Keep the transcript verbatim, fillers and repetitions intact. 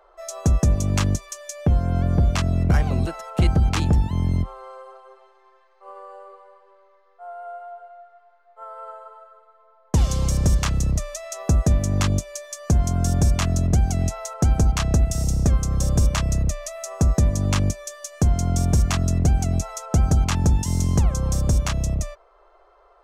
I'm a little kid beat.